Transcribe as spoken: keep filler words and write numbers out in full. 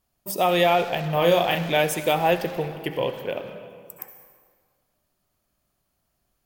Bahnhofsareal ein neuer eingleisiger Haltepunkt gebaut werden.